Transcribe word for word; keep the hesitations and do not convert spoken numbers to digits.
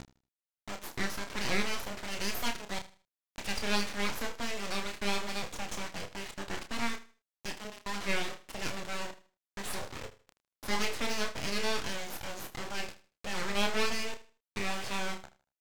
It's also pretty honest and pretty basic, but if you're trying to write something and every five minutes or so that Facebook or Twitter, it can be bothering to get involved with something. So I like turning off the internet as, as, as like, yeah, when I'm writing, I like to